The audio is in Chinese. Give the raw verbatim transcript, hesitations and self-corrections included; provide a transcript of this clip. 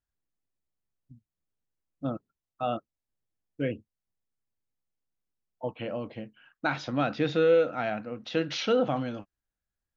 嗯嗯，对。OK OK，那什么，其实哎呀，都其实吃的方面的。